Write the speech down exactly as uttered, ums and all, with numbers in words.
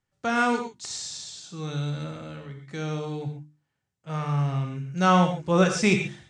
about, uh, there we go. Um, no, well, let's see.